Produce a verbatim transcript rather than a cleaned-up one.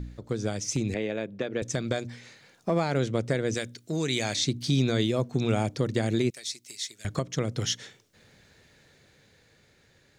Kozás színhelye lett Debrecenben a városba tervezett óriási kínai akkumulátorgyár létesítésével kapcsolatos